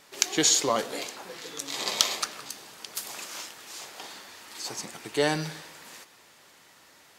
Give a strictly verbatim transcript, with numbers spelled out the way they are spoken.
just slightly. Setting up again.